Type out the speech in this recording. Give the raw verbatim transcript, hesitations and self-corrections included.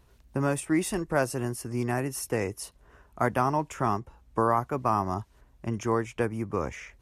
The most recent presidents of the United States are Donald Trump, Barack Obama, and George W. Bush.